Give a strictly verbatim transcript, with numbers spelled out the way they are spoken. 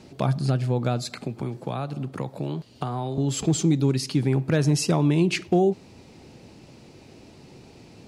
parte dos advogados que compõem o quadro do PROCON, aos consumidores que venham presencialmente ou